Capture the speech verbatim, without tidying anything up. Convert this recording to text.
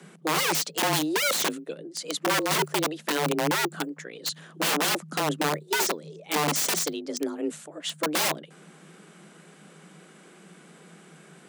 Waste in the use of goods is more likely to be found in new countries, where wealth comes more easily and necessity does not enforce frugality.